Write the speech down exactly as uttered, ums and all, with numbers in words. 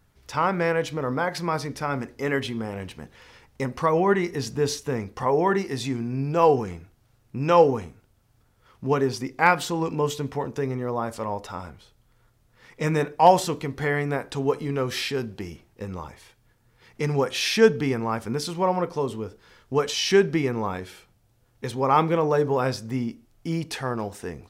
Time management, or maximizing time, and energy management. And priority is this thing. Priority is you knowing, knowing what is the absolute most important thing in your life at all times. And then also comparing that to what you know should be in life. In what should be in life, and this is what I want to close with, what should be in life is what I'm going to label as the eternal things.